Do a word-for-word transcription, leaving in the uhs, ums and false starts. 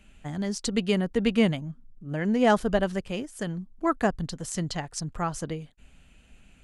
Plan is to begin at the beginning, learn the alphabet of the case, and work up into the syntax and prosody.